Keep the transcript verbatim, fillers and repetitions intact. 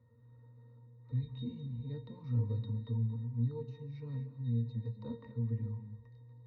Прикинь, я тоже об этом думаю. Мне очень жаль, но я тебя так люблю.